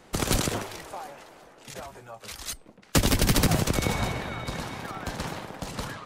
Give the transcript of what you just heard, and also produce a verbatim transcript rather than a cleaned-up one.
Fire. Down to nothing.